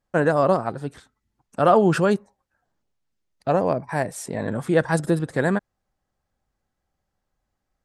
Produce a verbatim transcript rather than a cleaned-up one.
أنا ده آراء على فكرة، آراء وشوية، آراء وأبحاث، يعني لو في أبحاث بتثبت كلامك.